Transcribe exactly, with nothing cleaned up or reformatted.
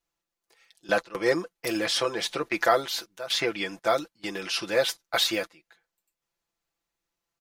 La trobem en les zones tropicals d'Àsia oriental i en el sud-est asiàtic.